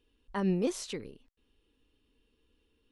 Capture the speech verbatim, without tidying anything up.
A mystery.